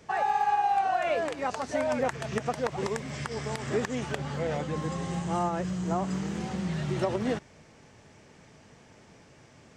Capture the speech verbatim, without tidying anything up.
Il a passé, il a, il a passé. Vas-y. Ah ouais, non. Il va revenir.